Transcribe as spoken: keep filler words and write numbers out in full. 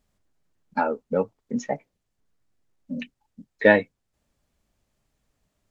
Ừ, đúng chính xác. Ừ, ok.